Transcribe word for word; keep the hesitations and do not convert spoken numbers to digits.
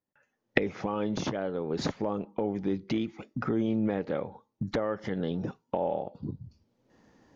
A fine shadow was flung over the deep green meadow, darkening all.